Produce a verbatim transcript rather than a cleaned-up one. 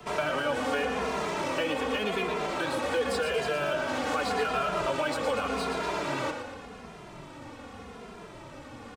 battery off of it, anything, anything that's, that uh, is a, basically a, a waste product.